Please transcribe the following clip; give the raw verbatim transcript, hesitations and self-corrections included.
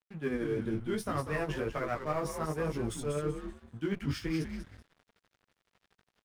de, de deux cents verges par la passe, cent verges au sol, deux touchés.